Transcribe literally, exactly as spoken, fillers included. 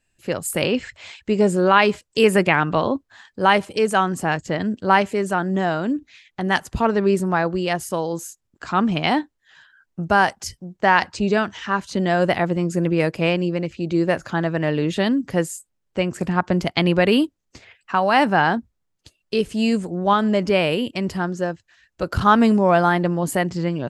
feel safe, because life is a gamble. Life is uncertain. Life is unknown. And that's part of the reason why we as souls come here. But that you don't have to know that everything's going to be okay. And even if you do, that's kind of an illusion, because things can happen to anybody. However, if you've won the day in terms of becoming more aligned and more centered in your